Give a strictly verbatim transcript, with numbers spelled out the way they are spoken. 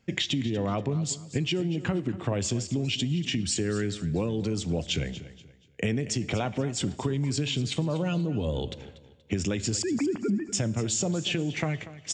Six studio albums, and during the COVID crisis launched a YouTube series, World is Watching. In it, he collaborates with queer musicians from around the world. His latest tempo summer chill track,